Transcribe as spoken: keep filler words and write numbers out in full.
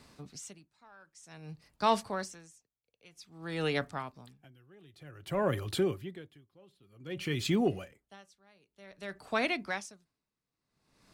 city parks and golf courses, it's really a problem. And they're really territorial, too. If you get too close to them, they chase you away. That's right. They're they're quite aggressive